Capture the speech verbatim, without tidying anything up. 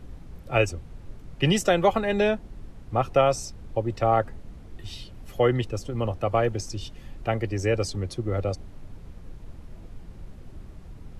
Also, genieß dein Wochenende, mach das, Hobbytag. Ich freue mich, dass du immer noch dabei bist. Ich danke dir sehr, dass du mir zugehört hast.